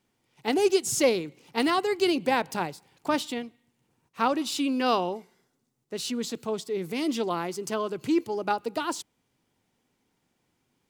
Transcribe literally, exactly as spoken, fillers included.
And they get saved, and now they're getting baptized. Question, how did she know that she was supposed to evangelize and tell other people about the gospel?